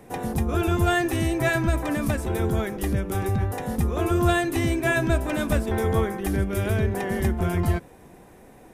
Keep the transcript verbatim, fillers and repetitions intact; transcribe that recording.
Uluwandinga makuna basule wondi labana. Uluwandinga makuna basule wondi labana.